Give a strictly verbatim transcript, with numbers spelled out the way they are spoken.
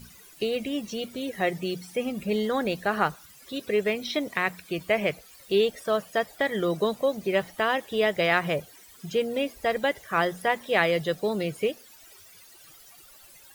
ADGP Hardeep Singh Dhillon ने कहा कि प्रिवेंशन एक्ट के तहत एक सौ सत्तर लोगों को गिरफ्तार किया गया है, जिनमें सरबत खालसा के आयोजकों में से